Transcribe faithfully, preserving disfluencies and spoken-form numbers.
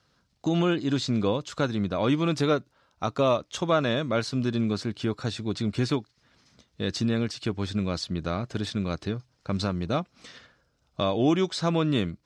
꿈을 이루신 거 축하드립니다. 어, 이분은 제가 아까 초반에 말씀드린 것을 기억하시고 지금 계속 예, 진행을 지켜보시는 것 같습니다. 들으시는 것 같아요. 감사합니다. 아, 오육삼오 님,